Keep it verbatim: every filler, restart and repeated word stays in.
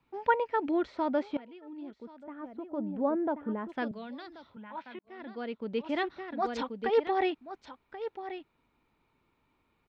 कम्पनीका बोर्ड सदस्यहरूले उनीहरूको चासोको द्वन्द खुलासा गर्न अस्वीकार गरेको देखेर म छक्कै परे म छक्कै परे